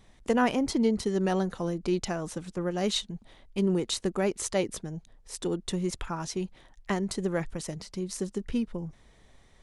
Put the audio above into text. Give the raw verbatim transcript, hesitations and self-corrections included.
Then I entered into the melancholy details of the relation in which the great statesman stood to his party and to the representatives of the people.